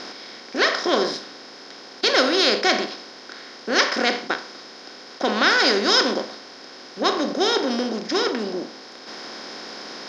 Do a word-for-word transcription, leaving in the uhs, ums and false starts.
Lake Rose ina wi'e kadi Lake Retba ko maayo yoɗngo wabu goobu mu ngu jooɗi ngu.